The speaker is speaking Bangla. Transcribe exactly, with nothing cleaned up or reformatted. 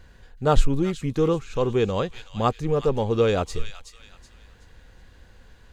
না, শুধুই পিতরঃ সর্বে নয়, মাতৃমাতা মহোদয় আছেন।